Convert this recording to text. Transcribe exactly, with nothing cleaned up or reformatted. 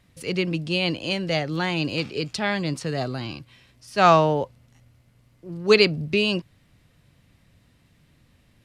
It didn't begin in that lane. It, it turned into that lane. So with it being